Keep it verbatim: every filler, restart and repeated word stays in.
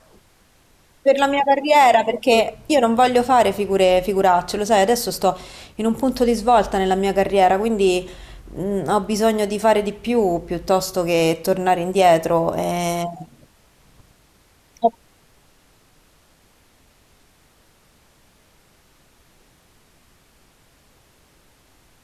Per la mia carriera, perché io non voglio fare figure, figuracce, lo sai, adesso sto in un punto di svolta nella mia carriera, quindi mh, ho bisogno di fare di più piuttosto che tornare indietro. e-